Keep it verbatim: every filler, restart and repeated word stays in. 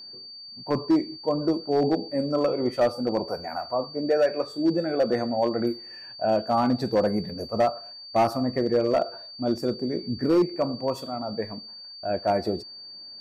കൊത്തി കൊണ്ടുപോകും എന്നുള്ള ഒരു വിശ്വാസത്തിന്റെ പുറത്ത് തന്നെയാണ്. അപ്പൊ അതിൻ്റെതായിട്ടുള്ള സൂചനകൾ അദ്ദേഹം ഓൾറെഡി കാണിച്ചു തുടങ്ങിയിട്ടുണ്ട്. ഇപ്പൊ ബാഴ്സലോണയ്ക്കെതിരെയുള്ള മത്സരത്തിൽ ഗ്രേറ്റ് കമ്പോഷറാണ് അദ്ദേഹം കാഴ്ചവെച്ചത്.